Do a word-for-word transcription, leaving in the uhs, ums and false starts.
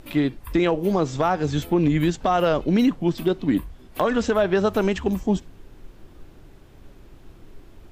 que tem algumas vagas disponíveis para um mini curso gratuito, onde você vai ver exatamente como funciona